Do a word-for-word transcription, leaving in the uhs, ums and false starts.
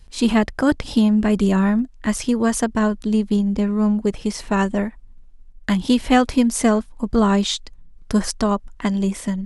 She had caught him by the arm as he was about leaving the room with his father, and he felt himself obliged to stop and listen.